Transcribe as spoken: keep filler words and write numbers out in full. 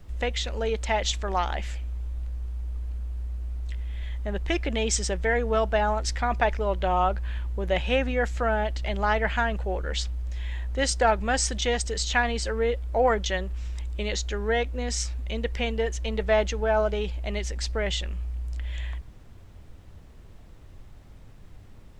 affectionately attached for life. And the Pekingese is a very well balanced, compact little dog with a heavier front and lighter hindquarters. This dog must suggest its Chinese ori origin in its directness, independence, individuality, and its expression.